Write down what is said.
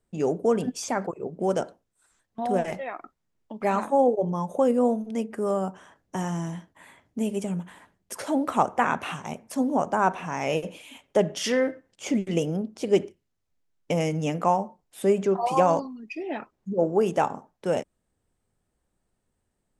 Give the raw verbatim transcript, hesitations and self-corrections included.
油锅里下过油锅的。哦，这对，样，OK。然后我们会用那个呃，那个叫什么葱烤大排，葱烤大排的汁去淋这个呃年糕，所以就比较哦，这样。有味道。对。